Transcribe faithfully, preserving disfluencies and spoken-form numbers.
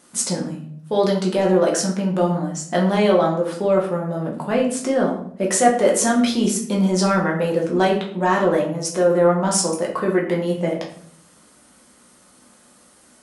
Instantly, folding together like something boneless, and lay along the floor for a moment quite still, except that some piece in his armor made a light rattling as though there were muscles that quivered beneath it.